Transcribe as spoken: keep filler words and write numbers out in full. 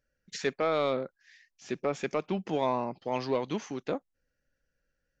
C'est pas, c'est pas, c'est pas tout pour un, pour un joueur de foot, hein.